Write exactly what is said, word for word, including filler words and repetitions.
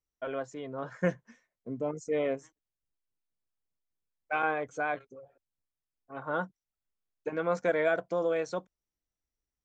algo así, ¿no? Entonces, ah, exacto. Ajá. Tenemos que agregar todo eso